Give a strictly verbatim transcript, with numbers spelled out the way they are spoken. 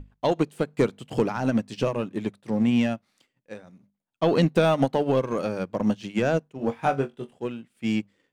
أو بتفكر تدخل عالم التجارة الإلكترونية، أو أنت مطور برمجيات وحابب تدخل في